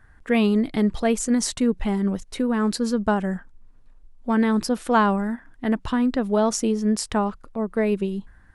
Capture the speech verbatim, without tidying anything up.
Drain and place in a stew pan with two ounces of butter, one ounce of flour, and a pint of well-seasoned stock or gravy.